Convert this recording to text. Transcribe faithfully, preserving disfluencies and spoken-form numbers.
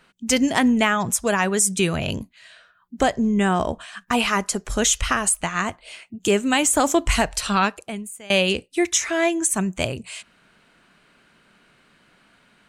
didn't announce what I was doing. But no, I had to push past that, give myself a pep talk and say, you're trying something.